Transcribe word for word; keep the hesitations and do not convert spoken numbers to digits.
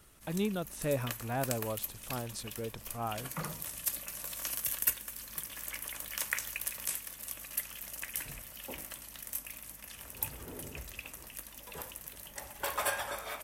I need not say how glad I was to find so great a prize.